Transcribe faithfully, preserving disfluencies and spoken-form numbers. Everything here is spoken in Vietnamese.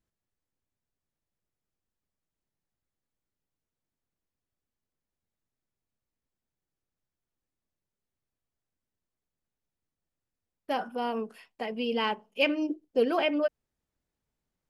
Dạ vâng, tại vì là em từ lúc em nuôi